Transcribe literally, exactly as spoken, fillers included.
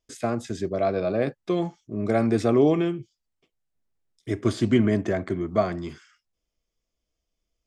stanze separate da letto, un grande salone e possibilmente anche due bagni.